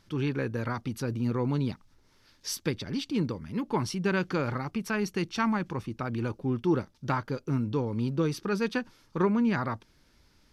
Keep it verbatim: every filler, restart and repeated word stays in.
sporturile de rapiță din România. Specialiștii în domeniu consideră că rapița este cea mai profitabilă cultură, dacă în două mii doisprezece România